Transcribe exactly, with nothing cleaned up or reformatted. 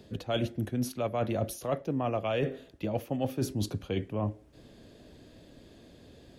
beteiligten Künstler war die abstrakte Malerei, die auch vom Orphismus geprägt war.